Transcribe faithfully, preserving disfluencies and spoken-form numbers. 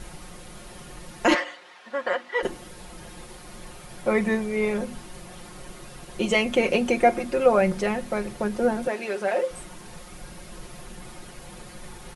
Ay, Dios mío. ¿Y ya en qué, en qué capítulo van ya? ¿Cuál- ¿Cuántos han salido, sabes?